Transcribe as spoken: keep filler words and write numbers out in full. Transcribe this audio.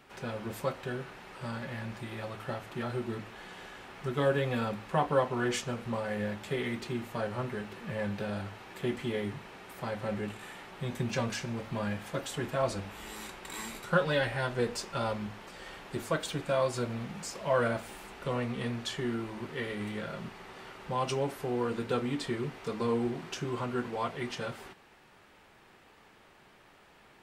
uh, Reflector uh, and the Elecraft Yahoo group regarding uh, proper operation of my uh, K A T five hundred and uh, K P A five hundred in conjunction with my Flex three thousand. Currently I have it, um, the Flex three thousand's R F going into a um, module for the W two, the low two hundred watt H F.